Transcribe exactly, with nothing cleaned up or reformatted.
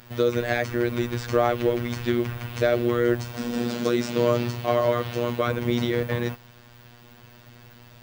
doesn't accurately describe what we do. That word is placed on our art form by the media, and it